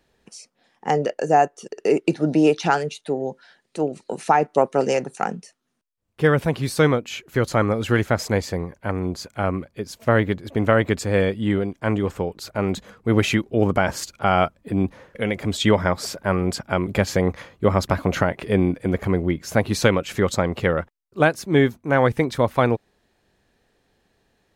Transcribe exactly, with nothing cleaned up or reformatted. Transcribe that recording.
and that it would be a challenge to to fight properly at the front. Kira, thank you so much for your time. That was really fascinating, and um, it's very good. It's been very good to hear you and, and your thoughts, and we wish you all the best uh, in when it comes to your house and um, getting your house back on track in, in the coming weeks. Thank you so much for your time, Kira. Let's move now, I think, to our final